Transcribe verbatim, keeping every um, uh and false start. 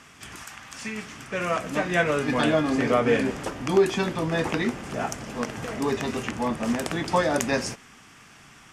Sì, però italiano è italiano buono. Sì, va bene. duecento metri, yeah. duecentocinquanta metri, poi a destra.